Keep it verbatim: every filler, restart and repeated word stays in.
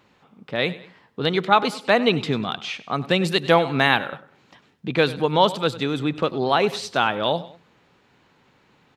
okay? Well, then you're probably spending too much on things that don't matter. Because what most of us do is we put lifestyle